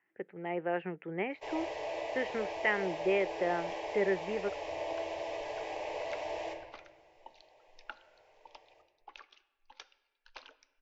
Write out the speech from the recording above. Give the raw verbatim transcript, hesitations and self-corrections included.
като най-важното нещо. Всъщност там идеята се развива.